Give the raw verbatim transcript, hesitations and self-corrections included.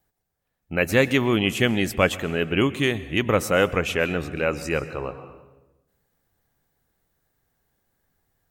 Натягиваю ничем не испачканные брюки и бросаю прощальный взгляд в зеркало.